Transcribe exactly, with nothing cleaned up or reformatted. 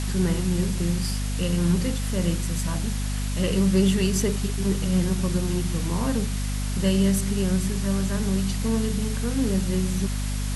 né? Meu Deus, é muita diferença, sabe? É, eu vejo isso aqui é, no condomínio que eu moro, que daí as crianças, elas à noite estão ali brincando e às vezes